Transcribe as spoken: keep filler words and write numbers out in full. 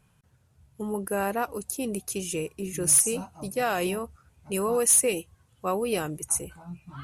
umugara ukindikije ijosi ryayo ni wowe se wawuyambitse